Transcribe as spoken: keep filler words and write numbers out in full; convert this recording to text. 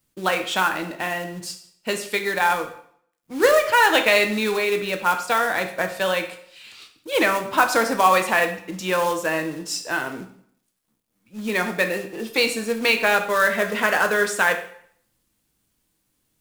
light shine and has figured out really kind of like a new way to be a pop star. I, I feel like, you know, pop stars have always had deals and, um, you know, have been the faces of makeup or have had other side